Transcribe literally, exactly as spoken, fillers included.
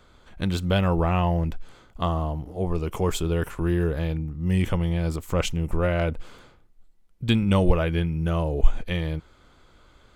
and just been around um, over the course of their career. And me coming in as a fresh new grad, didn't know what I didn't know. And